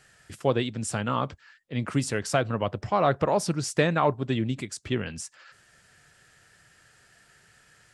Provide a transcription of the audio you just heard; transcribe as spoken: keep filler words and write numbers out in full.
before they even sign up and increase their excitement about the product, but also to stand out with a unique experience.